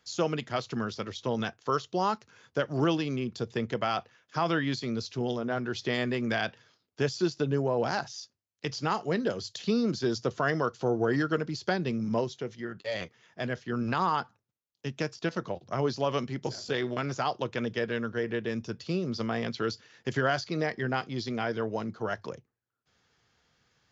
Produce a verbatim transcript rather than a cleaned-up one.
so many customers that are still in that first block that really need to think about how they're using this tool and understanding that this is the new O S. It's not Windows. Teams is the framework for where you're going to be spending most of your day. And if you're not, it gets difficult. I always love it when people say, when is Outlook going to get integrated into Teams? And my answer is, if you're asking that, you're not using either one correctly.